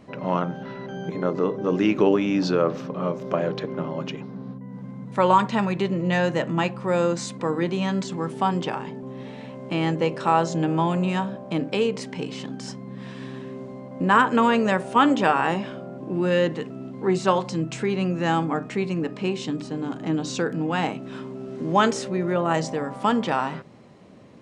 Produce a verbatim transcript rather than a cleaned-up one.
on, you know, the, the legalese of, of biotechnology. For a long time, we didn't know that microsporidians were fungi, and they cause pneumonia in AIDS patients. Not knowing they're fungi would result in treating them or treating the patients in a, in a certain way. Once we realized they were fungi,